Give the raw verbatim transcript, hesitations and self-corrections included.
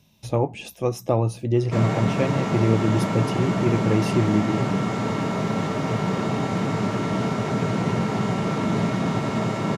Сообщество стало свидетелем окончания периода деспотии и репрессий в Ливии.